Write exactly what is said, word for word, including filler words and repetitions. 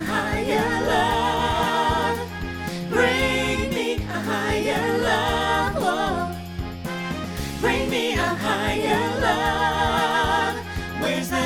higher love. Bring me a higher love. Oh. Bring me a higher love. Where's that